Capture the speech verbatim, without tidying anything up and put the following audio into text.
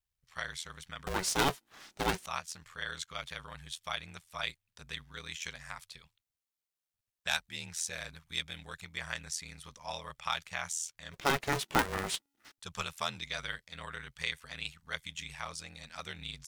prior service member myself, that my thoughts and prayers go out to everyone who's fighting the fight that they really shouldn't have to. That being said, we have been working behind the scenes with all of our podcasts and podcast partners to put a fund together in order to pay for any refugee housing and other needs